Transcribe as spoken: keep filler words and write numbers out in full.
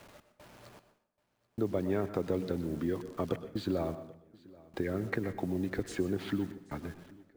Bagnata dal Danubio, a Bratislava è anche la comunicazione fluviale.